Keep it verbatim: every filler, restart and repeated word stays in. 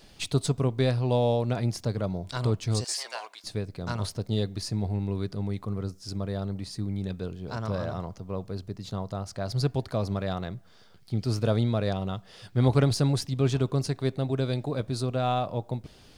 Či to, co proběhlo na Instagramu, ano, to, čeho ty jsi mohl být svědkem. Ano. Ostatně, jak by si mohl mluvit o mojí konverzaci s Mariánem, když jsi u ní nebyl, že? Ano, to je, ano. ano, to byla úplně zbytečná otázka. Já jsem se potkal s Mariánem, tímto zdravím Mariána. Mimochodem jsem mu slíbil, že do konce května bude venku epizoda o komp-